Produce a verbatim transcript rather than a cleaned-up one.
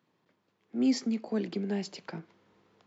мисс николь гимнастика